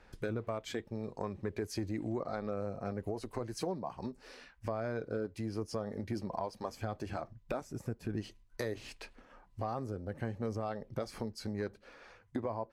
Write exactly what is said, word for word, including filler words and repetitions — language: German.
Bällebad schicken und mit der C D U eine, eine große Koalition machen, weil äh, die sozusagen in diesem Ausmaß fertig haben. Das ist natürlich echt Wahnsinn. Da kann ich nur sagen, das funktioniert überhaupt